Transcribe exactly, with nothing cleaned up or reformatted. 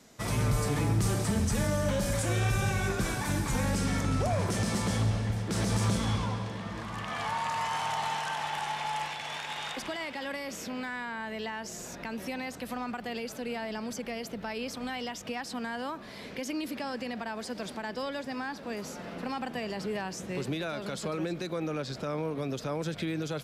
Escuela de Calor es una de las canciones que forman parte de la historia de la música de este país, una de las que ha sonado. ¿Qué significado tiene para vosotros? Para todos los demás, pues forma parte de las vidas de Pues mira, casualmente cuando las estábamos, cuando estábamos escribiendo esas